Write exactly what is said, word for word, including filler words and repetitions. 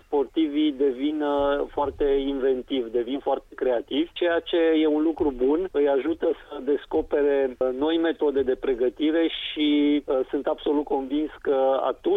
sportivii devin foarte inventivi, devin foarte creativi, ceea ce e un lucru bun, îi ajută să descopere noi metode de pregătire și uh, sunt absolut convins că atunci